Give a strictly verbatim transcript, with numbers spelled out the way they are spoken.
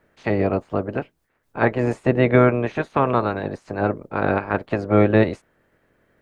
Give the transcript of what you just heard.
şey yaratılabilir. Herkes istediği görünüşü sonradan erişsin. Her, herkes böyle